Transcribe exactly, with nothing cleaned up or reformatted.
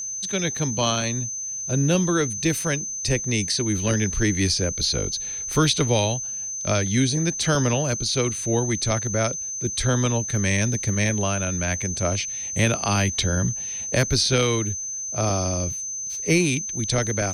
is going to combine a number of different techniques that we've learned in previous episodes. First of all, uh, using the terminal, episode four, we talk about the terminal command, the command line on Macintosh, and iTerm. Episode uh, eight, we talk about